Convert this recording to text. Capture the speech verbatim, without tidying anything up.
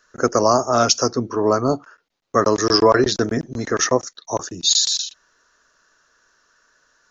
El català ha estat un problema per als usuaris de Microsoft Office.